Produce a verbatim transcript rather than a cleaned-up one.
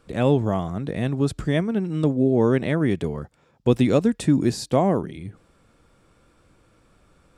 Elrond and was preeminent in the war in Eriador, but the other two Istari